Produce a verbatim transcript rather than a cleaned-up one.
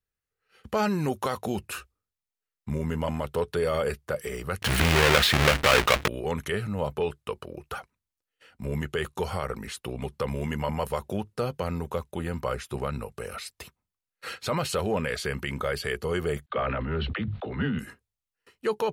Pannukakut! Muumimamma toteaa, että eivät vielä, sillä taikapuu on kehnoa polttopuuta. Muumipeikko harmistuu, mutta muumimamma vakuuttaa pannukakkujen paistuvan nopeasti. Samassa huoneeseen pinkaisee toiveikkaana myös pikku Myy. Joko